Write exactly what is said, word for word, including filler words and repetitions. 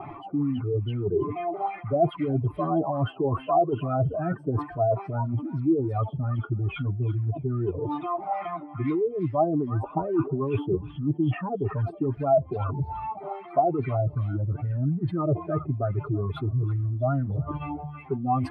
screen durability. That's where Defy Offshore fiberglass access platforms really outshine traditional building materials. The marine environment is highly corrosive, wreaking havoc on steel platforms. Fiberglass, on the other hand, is not affected by the corrosive marine environment. The non